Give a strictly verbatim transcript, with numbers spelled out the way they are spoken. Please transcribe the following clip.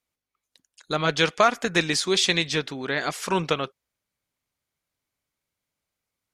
La maggior parte delle sue sceneggiature affrontano